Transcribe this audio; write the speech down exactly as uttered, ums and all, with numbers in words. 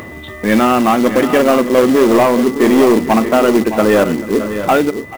ஏன்னா நாங்க படிக்கிற காலத்துல வந்து இதெல்லாம் வந்து பெரிய ஒரு பணக்கார வீட்டு கலையா இருந்துச்சு. அதுக்கு